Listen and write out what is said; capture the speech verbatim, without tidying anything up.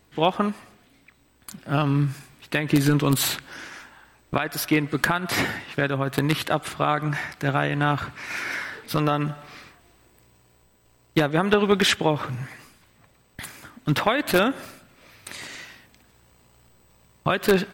gesprochen. Ähm, ich denke, die sind uns weitestgehend bekannt. Ich werde heute nicht abfragen, der Reihe nach, sondern ja, wir haben darüber gesprochen. Und heute, heute